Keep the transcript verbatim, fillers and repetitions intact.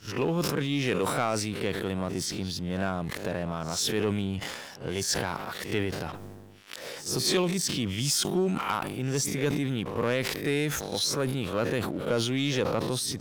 Už dlouho tvrdí, že dochází ke klimatickým změnám, které má na svědomí lidská aktivita. Sociologický výzkum a investigativní projekty v posledních letech ukazují, že tato